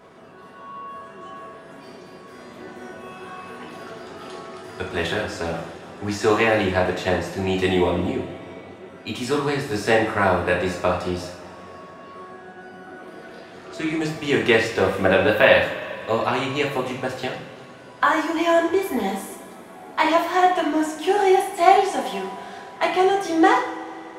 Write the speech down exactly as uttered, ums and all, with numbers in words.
A pleasure, sir. We so rarely have a chance to meet anyone new. It is always the same crowd at these parties. So you must be a guest of Madame d'Affaires, or are you here for Duc Bastien? Are you here on business? I have heard the most curious tales of you. I cannot imagine...